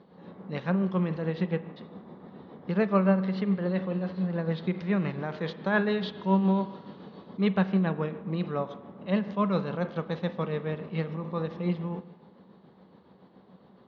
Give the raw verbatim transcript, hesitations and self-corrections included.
dejar un comentario si queréis. Y recordar que siempre dejo enlaces en la descripción, enlaces tales como mi página web, mi blog, el foro de RetroPC Forever y el grupo de Facebook